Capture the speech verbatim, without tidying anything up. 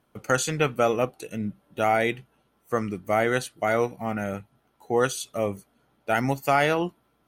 A person developed and died from the virus while on a course of dimethyl